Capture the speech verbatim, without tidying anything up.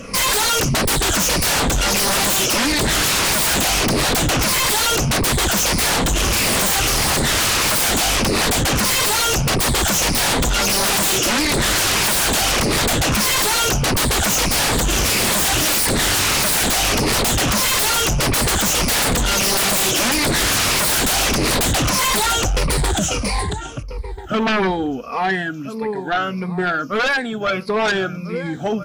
Hello, I am just Hello, like a random bear, but anyway, so I am the host